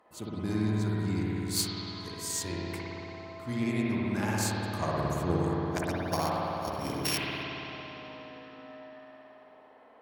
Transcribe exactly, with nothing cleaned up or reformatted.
For millions of years, they sink, creating a massive carbon floor at the bottom of the ocean.